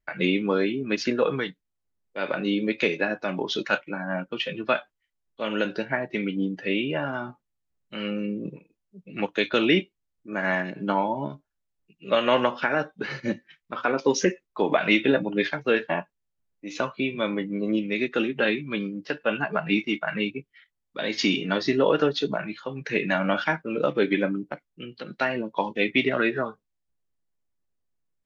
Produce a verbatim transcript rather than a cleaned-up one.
bạn ấy mới mới xin lỗi mình và bạn ấy mới kể ra toàn bộ sự thật là câu chuyện như vậy. Còn lần thứ hai thì mình nhìn thấy à, ừm, một cái clip mà nó nó nó nó khá là nó khá là toxic của bạn ấy với lại một người khác giới khác. Thì sau khi mà mình nhìn thấy cái clip đấy, mình chất vấn lại bạn ấy thì bạn ấy bạn ấy chỉ nói xin lỗi thôi, chứ bạn ấy không thể nào nói khác được nữa, bởi vì là mình bắt tận tay là có cái video đấy rồi.